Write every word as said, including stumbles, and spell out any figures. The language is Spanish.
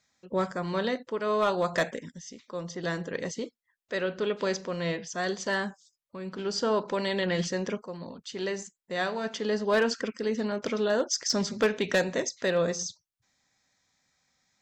Guacamole, puro aguacate, así, con cilantro y así. Pero tú le puedes poner salsa o incluso ponen en el centro como chiles de agua, chiles güeros, creo que le dicen en otros lados, que son súper picantes, pero es